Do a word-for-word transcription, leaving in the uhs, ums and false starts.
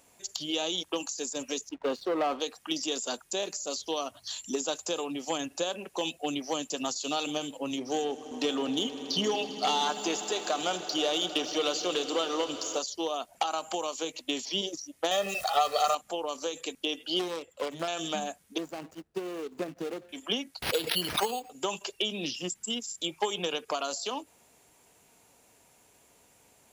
qu'il y a eu donc ces investigations-là avec plusieurs acteurs, que ce soit les acteurs au niveau interne comme au niveau international, même au niveau de l'ONU, qui ont attesté quand même qu'il y a eu des violations des droits de l'homme, que ce soit en rapport avec des vies humaines, en rapport avec des biens et même des entités d'intérêt public, et qu'il faut donc une justice, il faut une réparation.